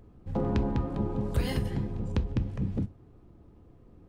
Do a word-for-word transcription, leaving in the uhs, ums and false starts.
Grip.